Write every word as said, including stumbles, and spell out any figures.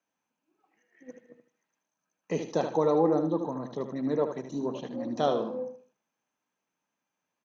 Estás colaborando con nuestro primer objetivo segmentado.